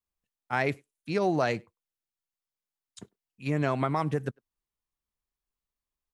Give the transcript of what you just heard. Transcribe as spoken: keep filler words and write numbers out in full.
I feel like, you know, my mom did the